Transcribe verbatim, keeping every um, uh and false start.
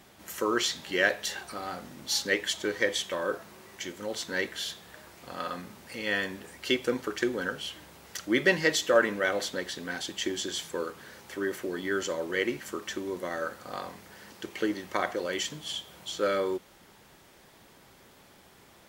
first get um, snakes to Head Start, juvenile snakes, um, and keep them for two winters. We've been head starting rattlesnakes in Massachusetts for three or four years already for two of our um, depleted populations. So